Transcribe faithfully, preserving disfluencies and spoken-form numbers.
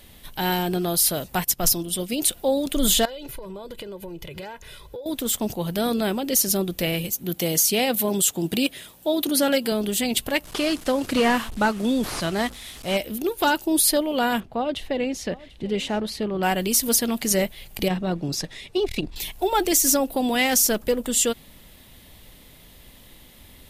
ah, na nossa participação dos ouvintes, outros já informando que não vão entregar, outros concordando, não é uma decisão do, T R, do T S E, vamos cumprir, outros alegando, gente, para que então criar bagunça, né? É, não vá com o celular, qual a diferença de deixar o celular ali se você não quiser criar bagunça? Enfim, uma decisão como essa, pelo que o senhor